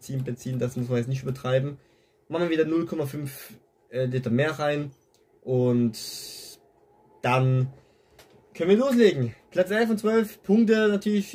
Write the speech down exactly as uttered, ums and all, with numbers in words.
Benzin, Benzin, das muss man jetzt nicht übertreiben. Machen wir wieder null Komma fünf äh, Liter mehr rein und dann können wir loslegen. Platz elf und zwölf Punkte natürlich